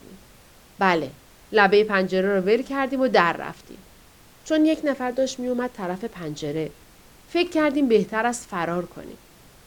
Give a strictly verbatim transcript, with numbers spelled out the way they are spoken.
بله، لبه پنجره رو ول کردیم و در رفتیم. چون یک نفر داشت می اومد طرف پنجره. فکر کردیم بهتر است فرار کنیم.